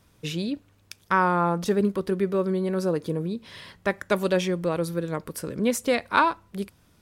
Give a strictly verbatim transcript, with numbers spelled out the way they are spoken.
a dřevěný potrubí bylo vyměněno za litinový, tak ta voda, že byla rozvedena po celém městě a díky